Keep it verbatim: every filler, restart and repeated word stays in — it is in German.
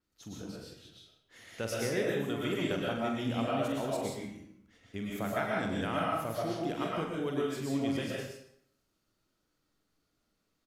zulässig ist. Das Geld wurde während der Pandemie aber nicht ausgegeben. Im vergangenen Jahr verschob die Ampelkoalition die sechzig